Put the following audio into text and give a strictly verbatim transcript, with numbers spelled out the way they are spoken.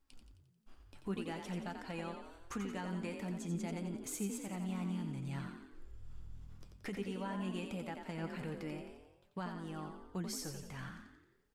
우리가 결박하여 불 가운데 던진 자는 세 사람이 아니었느냐. 그들이 왕에게 대답하여 가로되 왕이여 올소이다.